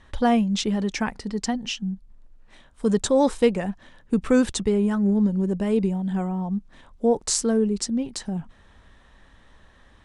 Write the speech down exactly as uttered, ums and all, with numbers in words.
Plain she had attracted attention, for the tall figure, who proved to be a young woman with a baby on her arm, walked slowly to meet her.